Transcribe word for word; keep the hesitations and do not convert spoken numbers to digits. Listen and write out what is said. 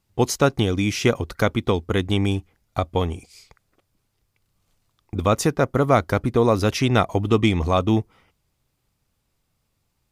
podstatne líšia od kapitol pred nimi a po nich. dvadsiata prvá kapitola začína obdobím hladu,